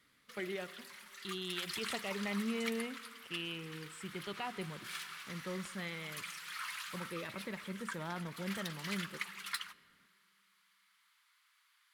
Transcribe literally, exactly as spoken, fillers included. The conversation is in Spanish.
y empieza a caer una nieve que si te toca te morís. Entonces, como que aparte la gente se va dando cuenta en el momento.